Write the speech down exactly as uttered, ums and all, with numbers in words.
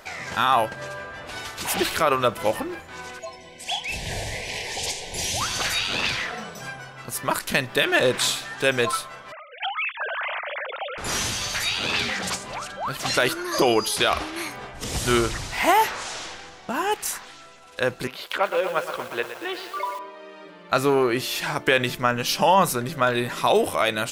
Au. Hast du mich gerade unterbrochen? Das macht kein Damage. Damage. Ich bin gleich tot, ja. Nö. Hä? Was? Äh, blick ich gerade irgendwas komplett nicht? Also, ich habe ja nicht mal eine Chance, nicht mal den Hauch einer